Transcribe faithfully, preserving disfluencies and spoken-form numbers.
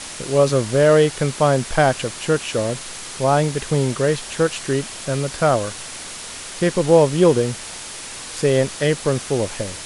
It was a very confined patch of churchyard lying between Grace Church Street and the tower, capable of yielding, say, an apronful of hay.